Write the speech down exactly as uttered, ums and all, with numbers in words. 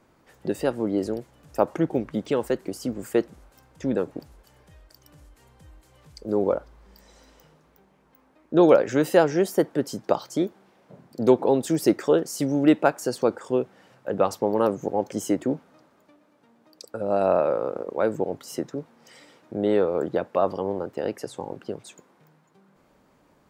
de faire vos liaisons, enfin plus compliqué en fait que si vous faites tout d'un coup. Donc voilà. Donc voilà, je vais faire juste cette petite partie. Donc en dessous c'est creux. Si vous voulez pas que ça soit creux, eh ben, à ce moment-là vous remplissez tout. Euh, ouais, vous remplissez tout. Mais il euh, n'y a pas vraiment d'intérêt que ça soit rempli en dessous.